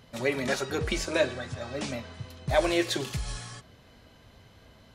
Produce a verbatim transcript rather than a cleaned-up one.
Wait a minute, that's a good piece of letters right there. Wait a minute. That one is too.